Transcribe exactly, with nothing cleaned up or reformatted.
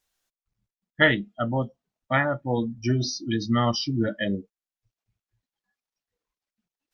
Hey, I bought pineapple juice with no sugar added.